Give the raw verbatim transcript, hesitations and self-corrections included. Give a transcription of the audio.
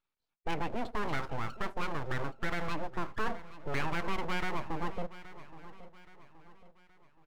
Lo detestan las fiestas y nos vamos para México con Malva Vergara de Fútbol.